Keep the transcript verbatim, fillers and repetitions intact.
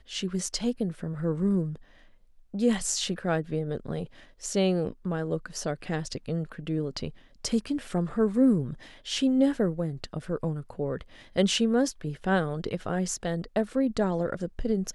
She was taken from her room. Yes, she cried vehemently, seeing my look of sarcastic incredulity. Taken from her room. She never went of her own accord, and she must be found if I spend every dollar of the pittance